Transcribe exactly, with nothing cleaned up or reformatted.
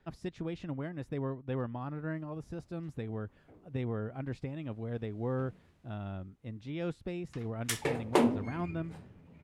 situation awareness. They were they were monitoring all the systems. They were they were understanding of where they were um, in geospace. They were understanding what was around them.